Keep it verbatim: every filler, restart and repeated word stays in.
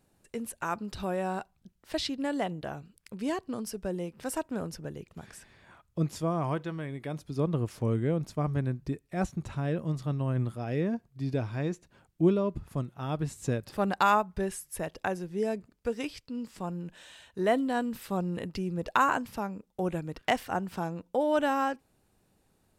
ins Abenteuer verschiedener Länder. Wir hatten uns überlegt, was hatten wir uns überlegt, Max? Und zwar, heute haben wir eine ganz besondere Folge. Und zwar haben wir den ersten Teil unserer neuen Reihe, die da heißt Urlaub von A bis Z. Von A bis Z. Also wir berichten von Ländern, von die mit A anfangen oder mit F anfangen oder